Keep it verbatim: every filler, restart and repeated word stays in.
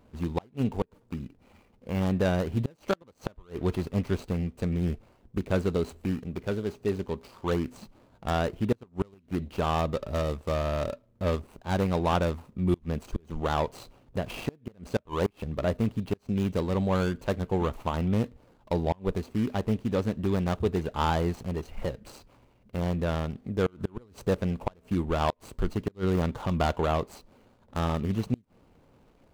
you lightning quick feet. And uh, he does struggle to separate, which is interesting to me because of those feet and because of his physical traits. Uh, he does a really good job of uh, of adding a lot of movements to his routes that should get him separation, but I think he just needs a little more technical refinement along with his feet. I think he doesn't do enough with his eyes and his hips. And um, they're, they're really stiff in quite a few routes, particularly on comeback routes. Um, he just needs